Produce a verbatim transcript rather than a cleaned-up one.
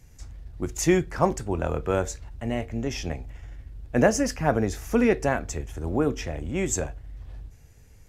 with two comfortable lower berths and air conditioning. And as this cabin is fully adapted for the wheelchair user,